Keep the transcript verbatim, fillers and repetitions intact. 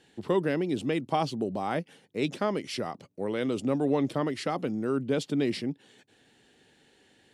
Programming is made possible by A Comic Shop, Orlando's number one comic shop and nerd destination.